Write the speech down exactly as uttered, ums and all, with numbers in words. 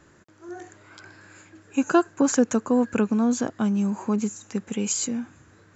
и как после такого прогноза они уходят в депрессию